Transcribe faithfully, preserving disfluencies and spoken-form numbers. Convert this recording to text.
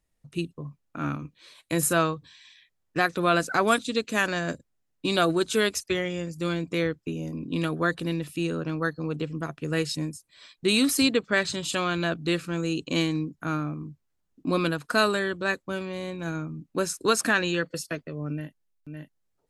people. Um, and so, Doctor Wallace, I want you to kind of, you know, with your experience doing therapy and, you know, working in the field and working with different populations, do you see depression showing up differently in um, women of color, Black women? Um, what's what's kind of your perspective on that? On that?